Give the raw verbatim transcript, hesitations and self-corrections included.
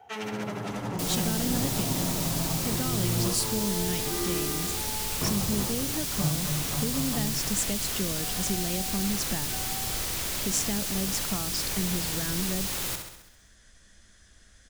She got another kitten. Her dolly was a schooling knight of dames, so he obeyed her call, moving best to sketch George as he lay upon his back, his stout legs crossed and his round red